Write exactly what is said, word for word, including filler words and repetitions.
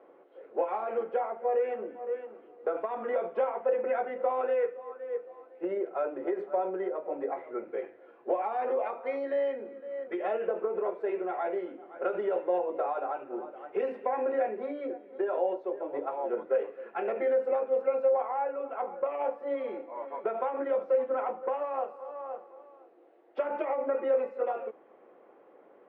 وآل Ja'farin, the family of Ja'far ibn Abi Talib, he and his family are from the Ahlul Bayt. وآل Aqilin, the elder brother of Sayyidina Ali radiyallahu ta'ala anhu, his family and he, they are also from the Ahlul Bayt. And Nabi alayhi salatu wasalam said, وآل Abbasi, the family of Sayyidina Abbas, Chacha of Nabi alayhi salatu